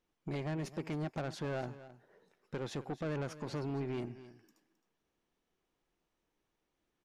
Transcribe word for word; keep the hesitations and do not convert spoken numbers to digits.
Megan es pequeña para su edad, pero se ocupa de las cosas muy bien.